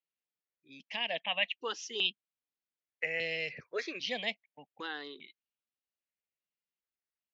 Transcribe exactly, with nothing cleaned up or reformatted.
E, cara, tava tipo assim. É, hoje em dia, né? Com a